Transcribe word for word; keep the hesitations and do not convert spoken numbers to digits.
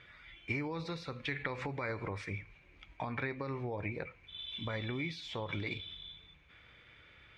He was the subject of a biography, "Honorable Warrior", by Louis Sorley.